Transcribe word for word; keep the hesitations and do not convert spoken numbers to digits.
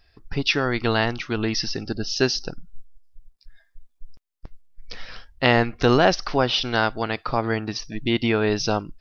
pituitary gland releases into the system. And the last question I want to cover in this video is um,